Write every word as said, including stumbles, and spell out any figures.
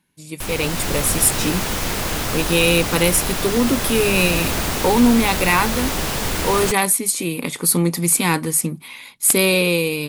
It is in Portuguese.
de diferente pra assistir, porque parece que tudo que ou não me agrada ou eu já assisti. Acho que eu sou muito viciada, assim. Você